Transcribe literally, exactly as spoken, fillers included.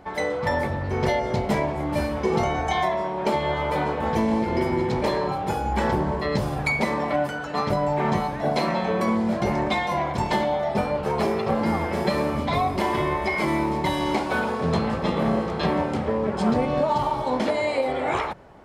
Drink all day and rock.